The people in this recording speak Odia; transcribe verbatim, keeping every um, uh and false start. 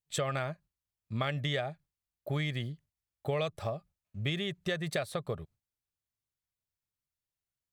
ଚଣା, ମାଣ୍ଡିଆ, କୁଇରି, କୋଳଥ, ବିରି ଇତ୍ୟାଦି ଚାଷ କରୁ ।